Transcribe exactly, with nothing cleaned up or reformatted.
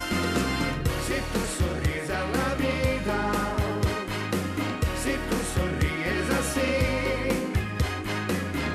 Se tu sorrisi alla vita, se tu sorrisi assim,